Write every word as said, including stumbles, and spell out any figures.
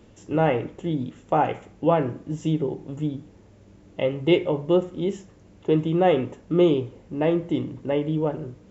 nine three five one zero V and date of birth is twenty ninth May nineteen ninety one